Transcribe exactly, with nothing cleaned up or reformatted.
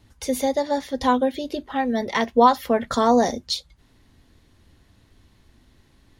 to set up a photography department at Watford College.